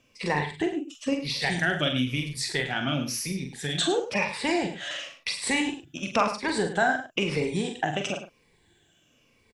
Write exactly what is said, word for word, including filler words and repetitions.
particularités, tu sais. Chacun va les vivre différemment aussi, tu sais. Tout à fait. Puis, tu sais, ils passent plus de temps éveillés avec leur...